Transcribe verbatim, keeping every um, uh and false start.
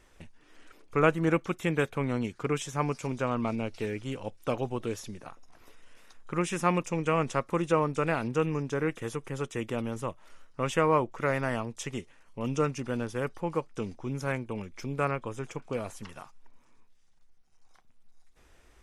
블라디미르 푸틴 대통령이 그로시 사무총장을 만날 계획이 없다고 보도했습니다. 그로시 사무총장은 자포리자 원전의 안전 문제를 계속해서 제기하면서 러시아와 우크라이나 양측이 원전 주변에서의 포격 등 군사행동을 중단할 것을 촉구해왔습니다.